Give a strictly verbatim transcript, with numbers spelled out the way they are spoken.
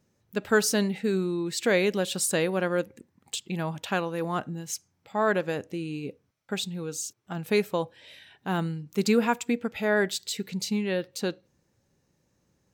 the person who strayed, let's just say, whatever, you know, title they want in this part of it, the person who was unfaithful, um, they do have to be prepared to continue to, to